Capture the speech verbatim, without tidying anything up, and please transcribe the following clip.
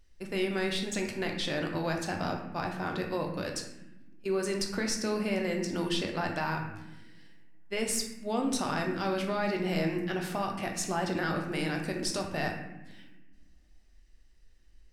the emotions and connection or whatever, but I found it awkward. He was into crystal healings and all shit like that. This one time I was riding him and a fart kept sliding out of me and I couldn't stop it.